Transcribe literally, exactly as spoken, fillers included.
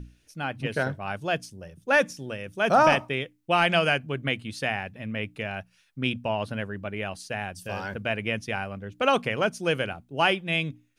Let's not just okay. survive. Let's live. Let's live. Let's oh. bet the. Well, I know that would make you sad and make uh, Meatballs and everybody else sad to, to bet against the Islanders. But okay, let's live it up. Lightning,